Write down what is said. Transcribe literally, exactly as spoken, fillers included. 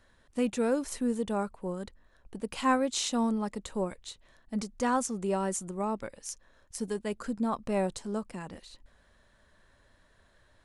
They drove through the dark wood, but the carriage shone like a torch, and it dazzled the eyes of the robbers, so that they could not bear to look at it.